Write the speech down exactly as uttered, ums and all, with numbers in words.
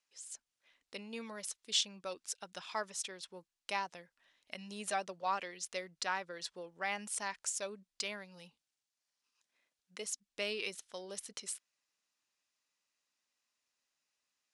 The numerous fishing boats of the harvesters will gather, and these are the waters their divers will ransack so daringly. This bay is felicitous.